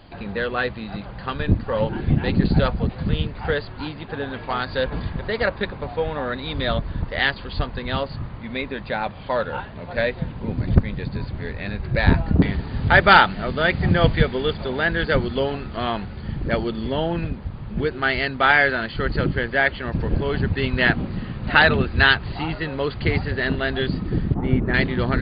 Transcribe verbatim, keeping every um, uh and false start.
making their life easy. Come in pro, make your stuff look clean, crisp, easy for them to process. If they got to pick up a phone or an email to ask for something else, you made their job harder, okay? Ooh, my screen just disappeared, and it's back. Hi, Bob. I would like to know if you have a list of lenders that would loan um, that would loan with my end buyers on a short sale transaction or foreclosure, being that title is not seasoned. Most cases, end lenders need ninety to one hundred